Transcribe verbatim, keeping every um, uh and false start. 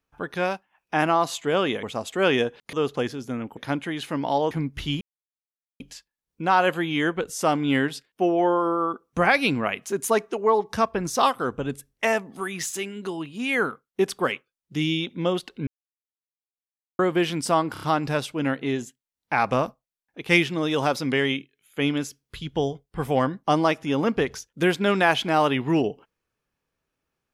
Africa, and Australia. Of course, Australia, those places, and countries from all of compete, not every year, but some years, for bragging rights. It's like the World Cup in soccer, but it's every single year. It's great. The most Eurovision Song Contest winner is ABBA. Occasionally, you'll have some very famous people perform. Unlike the Olympics, there's no nationality rule.